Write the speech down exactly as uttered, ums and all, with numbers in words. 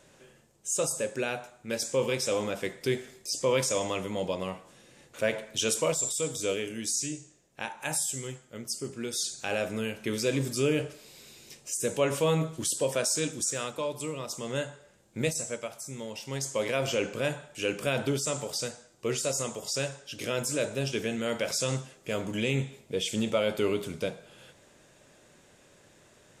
Ça, c'était plate, mais c'est pas vrai que ça va m'affecter. C'est pas vrai que ça va m'enlever mon bonheur. Fait que j'espère sur ça que vous aurez réussi à assumer un petit peu plus à l'avenir. Que vous allez vous dire, c'était pas le fun, ou c'est pas facile, ou c'est encore dur en ce moment, mais ça fait partie de mon chemin, c'est pas grave, je le prends, puis je le prends à deux cents pour cent. Pas juste à cent pour cent. Je grandis là-dedans, je deviens une meilleure personne, puis en bout de ligne, ben, je finis par être heureux tout le temps.